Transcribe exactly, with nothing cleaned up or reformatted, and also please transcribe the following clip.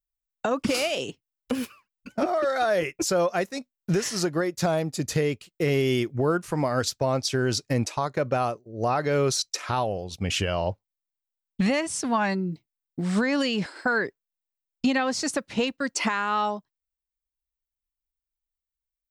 Okay. All right. So I think this is a great time to take a word from our sponsors and talk about Lagos towels, Michelle. This one really hurt. You know, it's just a paper towel.